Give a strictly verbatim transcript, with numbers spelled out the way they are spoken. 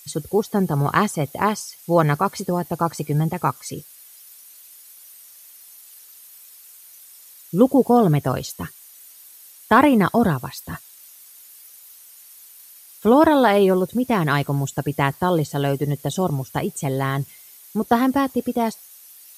kustantamo Asset S vuonna kaksituhattakaksikymmentäkaksi. Luku kolmetoista. Tarina oravasta. Floralla ei ollut mitään aikomusta pitää tallissa löytynyttä sormusta itsellään, mutta hän päätti pitää